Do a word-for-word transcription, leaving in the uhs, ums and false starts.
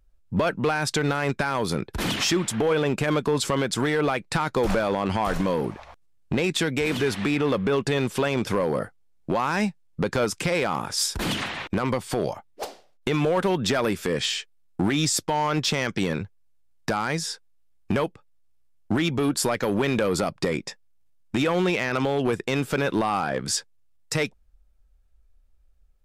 Butt Blaster nine thousand shoots boiling chemicals from its rear like Taco Bell on hard mode. Nature gave this beetle a built-in flamethrower. Why? Because chaos. Number four. Immortal Jellyfish. Respawn champion. Dies? Nope. Reboots like a Windows update. The only animal with infinite lives. Take